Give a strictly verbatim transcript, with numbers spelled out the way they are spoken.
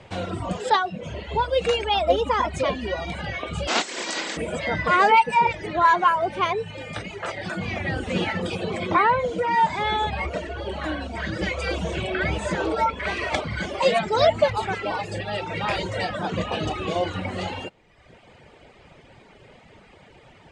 So, what would you rate these out of ten? I rate it twelve out of ten. I rate it... It's good, but chocolate.